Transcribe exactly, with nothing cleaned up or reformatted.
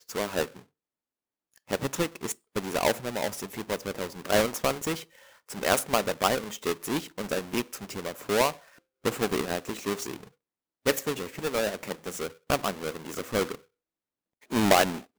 zu erhalten. Herr Pettrick ist bei dieser Aufnahme aus dem Februar zweitausenddreiundzwanzig zum ersten Mal dabei und stellt sich und seinen Weg zum Thema vor, bevor wir inhaltlich loslegen. Jetzt wünsche ich euch viele neue Erkenntnisse beim Anhören dieser Folge. Mann,